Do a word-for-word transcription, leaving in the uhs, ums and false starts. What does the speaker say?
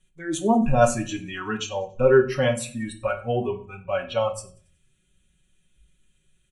There's one passage in the original better transfused by Oldham than by Johnson.